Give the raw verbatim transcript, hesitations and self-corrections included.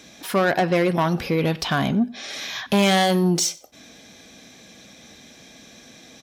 for a very long period of time. And